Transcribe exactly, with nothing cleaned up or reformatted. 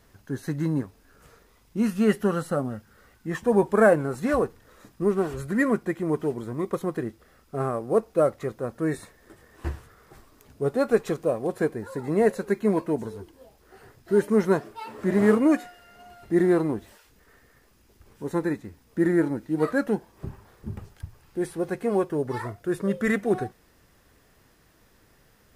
то есть соединил. И здесь то же самое. И чтобы правильно сделать, нужно сдвинуть таким вот образом и посмотреть. Ага, вот так черта. То есть вот эта черта, вот с этой, соединяется таким вот образом. То есть нужно перевернуть, перевернуть. Вот смотрите, перевернуть. И вот эту, то есть вот таким вот образом. То есть не перепутать.